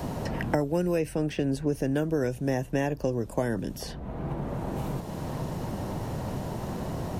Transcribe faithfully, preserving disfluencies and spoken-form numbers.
are one-way functions with a number of mathematical requirements.